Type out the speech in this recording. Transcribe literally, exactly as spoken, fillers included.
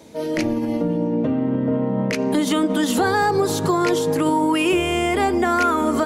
Juntos vamos construir a nova